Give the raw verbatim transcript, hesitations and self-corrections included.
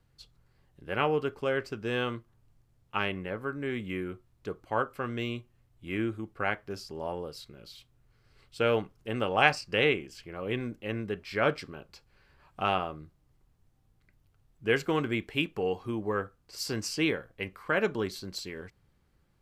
And then I will declare to them, I never knew you. Depart from me, you who practice lawlessness. So in the last days, you know, in, in the judgment, um, there's going to be people who were sincere, incredibly sincere,